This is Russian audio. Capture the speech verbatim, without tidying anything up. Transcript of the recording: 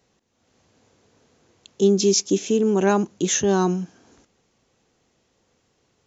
индийский фильм рам и шиам